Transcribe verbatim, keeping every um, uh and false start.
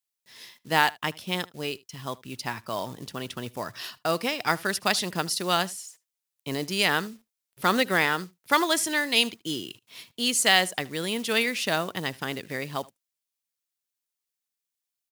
that I can't wait to help you tackle in twenty twenty-four. Okay, our first question comes to us in a D M from the gram from a listener named E. E says, I really enjoy your show and I find it very helpful.